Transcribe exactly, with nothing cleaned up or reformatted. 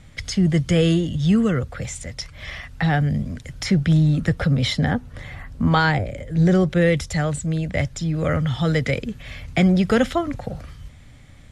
to the day you were requested um, to be the commissioner. My little bird tells me that you are on holiday and you got a phone call.